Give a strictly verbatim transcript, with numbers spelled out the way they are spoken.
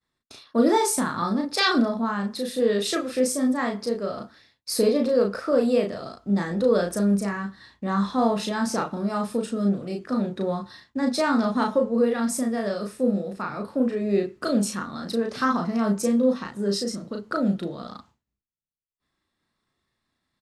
我就在想，那这样的话，就是是不是现在这个随着这个课业的难度的增加，然后实际上小朋友要付出的努力更多，那这样的话会不会让现在的父母反而控制欲更强了？就是他好像要监督孩子的事情会更多了。